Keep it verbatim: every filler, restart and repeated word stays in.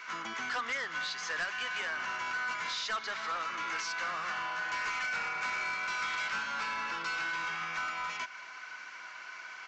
Come in, she said, I'll give you shelter from the storm.